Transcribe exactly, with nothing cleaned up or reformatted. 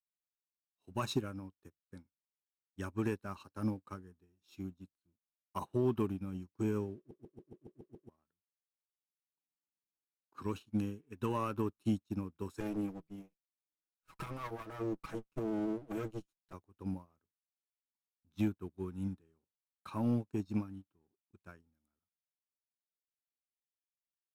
帆柱のてっぺん、破れた旗の陰で終日、アホウドリの行方を追う。黒ひげエドワード・ティーチの土星に怯え、深が笑う海峡を泳ぎ切ったこともある。十と五人でよ、棺桶島にと歌いながら。